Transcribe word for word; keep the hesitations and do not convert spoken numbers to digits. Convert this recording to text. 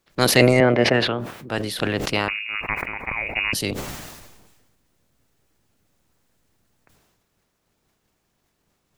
No sé ni de dónde es eso. Vallisoletea. Sí.